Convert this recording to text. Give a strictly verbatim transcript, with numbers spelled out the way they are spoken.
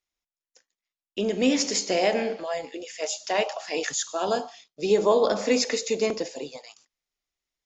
Yn de measte stêden mei in universiteit of hegeskoalle wie wol in Fryske studinteferiening.